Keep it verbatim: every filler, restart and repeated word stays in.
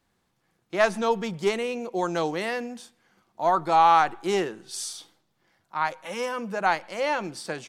He has no beginning or no end. Our God is. I am that I am, says